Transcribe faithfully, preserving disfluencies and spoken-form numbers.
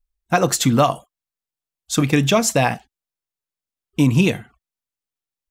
That looks too low. So we could adjust that in here.